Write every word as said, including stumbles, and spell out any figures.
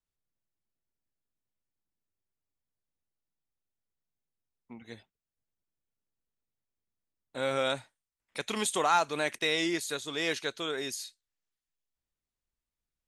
Aham. Que é tudo misturado, né? Que tem isso, azulejo, que é tudo isso.